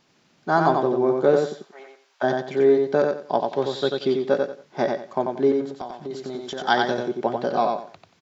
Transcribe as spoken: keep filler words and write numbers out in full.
None of the workers repatriated or prosecuted had complaints of this nature either, he pointed out.